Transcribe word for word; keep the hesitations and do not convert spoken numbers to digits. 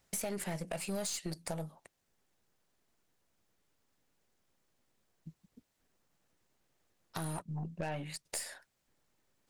بس يعني فهتبقى في وش من الطلبة. اه برايفت.